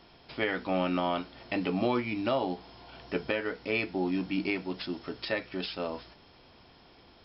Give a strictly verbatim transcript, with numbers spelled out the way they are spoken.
fair going on, and the more you know, the better able you'll be able to protect yourself